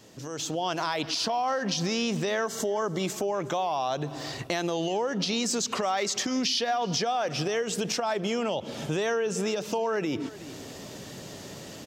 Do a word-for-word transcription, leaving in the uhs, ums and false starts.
Verse one, I charge thee therefore before God and the Lord Jesus Christ, who shall judge. There's the tribunal. There is the authority.